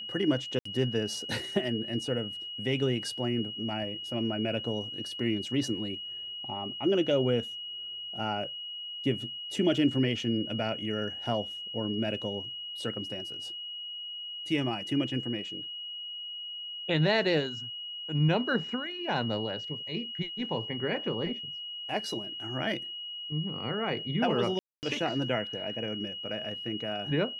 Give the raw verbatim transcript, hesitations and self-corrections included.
pretty much just did this and, and sort of vaguely explained my some of my medical experience recently, um, I'm going to go with uh, give too much information about your health or medical circumstances. T M I, too much information. And that is number three on the list with eight people. Congratulations. Excellent. All right. All right. You that were was a little bit of a shot in the dark there, I got to admit, but I, I think uh, yep.